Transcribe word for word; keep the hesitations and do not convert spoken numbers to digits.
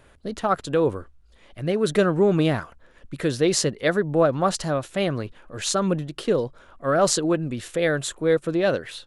They talked it over, and they was going to rule me out, because they said every boy must have a family or somebody to kill, or else it wouldn't be fair and square for the others.